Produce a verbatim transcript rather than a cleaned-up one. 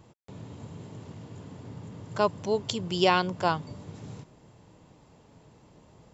капуки бьянка